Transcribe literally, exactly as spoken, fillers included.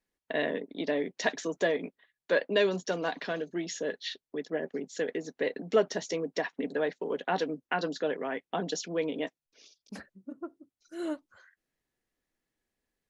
uh, you know, Texels don't. But no one's done that kind of research with rare breeds, so it is a bit, blood testing would definitely be the way forward. Adam, Adam's got it right. I'm just winging it.